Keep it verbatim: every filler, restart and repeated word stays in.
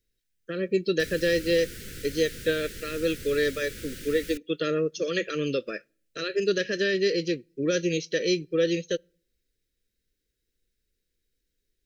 তারা কিন্তু দেখা যায় যে এই যে একটা ট্রাভেল করে বা একটু ঘুরে কিন্তু তারা হচ্ছে অনেক আনন্দ পায়। তারা কিন্তু দেখা যায় যে এই যে ঘোরা জিনিসটা, এই ঘোরা জিনিসটা